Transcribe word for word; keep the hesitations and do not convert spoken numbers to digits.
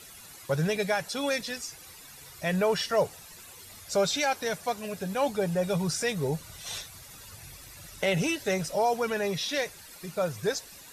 But the nigga got two inches and no stroke. So she out there fucking with the no good nigga who's single. And he thinks all women ain't shit because this